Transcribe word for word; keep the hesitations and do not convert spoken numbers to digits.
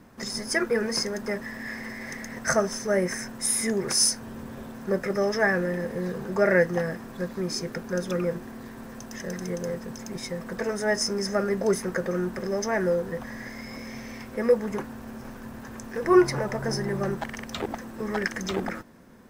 тридцать семь, и у нас сегодня Half-Life Source. Мы продолжаем угорать на, над миссией под названием, сейчас где на этот миссия, которая называется Незваный гость, на котором мы продолжаем. И мы будем... Ну, помните, мы показывали вам ролик, где мы